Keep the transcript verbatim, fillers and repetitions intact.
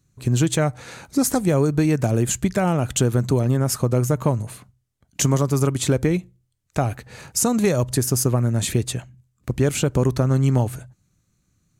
okien życia, zostawiałyby je dalej w szpitalach, czy ewentualnie na schodach zakonów. Czy można to zrobić lepiej? Tak, są dwie opcje stosowane na świecie. Po pierwsze, poród anonimowy.